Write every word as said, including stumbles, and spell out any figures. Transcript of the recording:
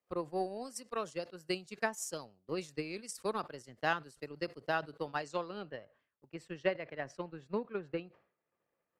aprovou onze projetos de indicação. Dois deles foram apresentados pelo deputado Tomás Holanda, o que sugere a criação dos núcleos de